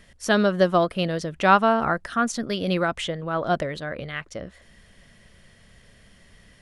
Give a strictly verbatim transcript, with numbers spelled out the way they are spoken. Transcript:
Some of the volcanoes of Java are constantly in eruption while others are inactive.